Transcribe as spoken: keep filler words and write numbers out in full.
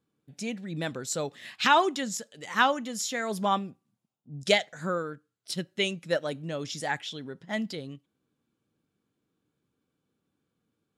did remember. So how does how does Cheryl's mom get her to think that, like, no, she's actually repenting?